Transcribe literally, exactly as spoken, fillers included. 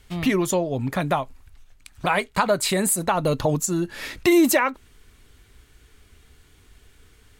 譬如说我们看到来它的前十大的投资，第一家